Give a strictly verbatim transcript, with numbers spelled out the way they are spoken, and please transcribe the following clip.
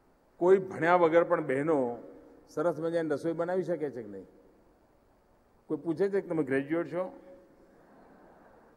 કોઈ ભણ્યા વગર પણ બહેનો સરસ મજાની રસોઈ બનાવી શકે છે કે નહીં? કોઈ પૂછે છે કે તમે ગ્રેજ્યુએટ છો?